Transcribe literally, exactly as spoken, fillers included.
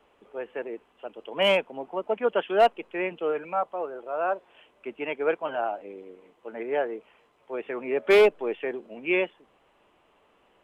puede ser eh, Santo Tomé, como cualquier otra ciudad que esté dentro del mapa o del radar, que tiene que ver con la, eh, con la idea de, puede ser un I D P, puede ser un I E S,